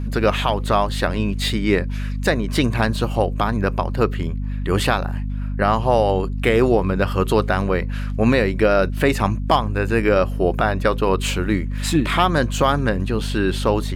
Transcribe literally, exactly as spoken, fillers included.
这个号召响应企业，在你进摊之后把你的保特瓶留下来，然后给我们的合作单位。我们有一个非常棒的这个伙伴叫做池绿，是他们专门就是收集